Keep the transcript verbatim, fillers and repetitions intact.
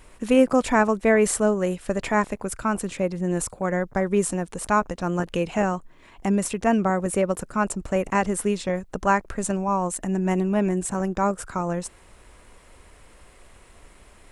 The vehicle traveled very slowly, for the traffic was concentrated in this quarter by reason of the stoppage on Ludgate Hill, and Mister Dunbar was able to contemplate at his leisure the black prison walls and the men and women selling dogs' collars.